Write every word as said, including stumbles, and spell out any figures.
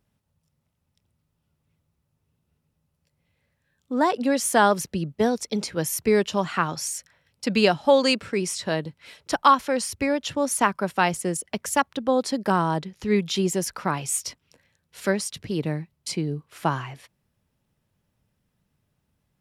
Let yourselves be built into a spiritual house, to be a holy priesthood, to offer spiritual sacrifices acceptable to God through Jesus Christ. First Peter two five.